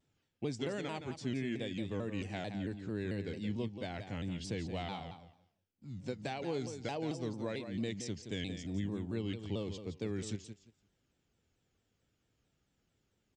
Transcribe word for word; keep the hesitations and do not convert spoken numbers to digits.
Was there an opportunity that you've already had in your career that you look back on and you say, wow, that that was that was the right mix of things and we were really close, but there was just